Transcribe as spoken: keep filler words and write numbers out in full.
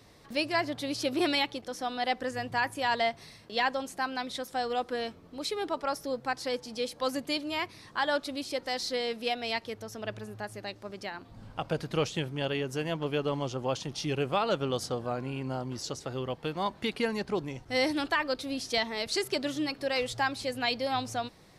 Wygrać oczywiście wiemy, jakie to są reprezentacje, ale jadąc tam na Mistrzostwa Europy musimy po prostu patrzeć gdzieś pozytywnie, ale oczywiście też wiemy, jakie to są reprezentacje, tak jak powiedziałam. Apetyt rośnie w miarę jedzenia, bo wiadomo, że właśnie ci rywale wylosowani na Mistrzostwach Europy, no piekielnie trudni. No tak, oczywiście. Wszystkie drużyny, które już tam się znajdują, są